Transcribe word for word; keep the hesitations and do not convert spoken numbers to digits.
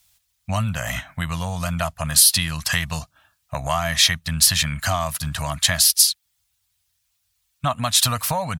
One day we will all end up on his steel table, a Y-shaped incision carved into our chests. Not much to look forward